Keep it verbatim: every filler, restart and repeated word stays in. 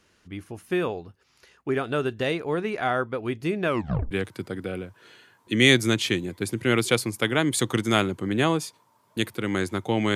be fulfilled. We don't know the day or the hour, but we do know проект и так далее имеет значение. То есть, например, сейчас в Инстаграме все кардинально поменялось. Некоторые мои знакомые